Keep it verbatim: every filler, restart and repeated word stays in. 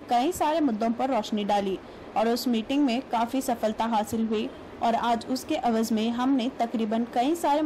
कई सारे मुद्दों पर रोशनी डाली और उस मीटिंग में काफ़ी सफलता हासिल हुई और आज उसके एवज में हमने तकरीबन कई सारे